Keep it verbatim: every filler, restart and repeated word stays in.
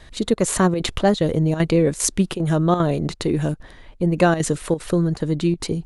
She took a savage pleasure in the idea of speaking her mind to her in the guise of fulfillment of a duty.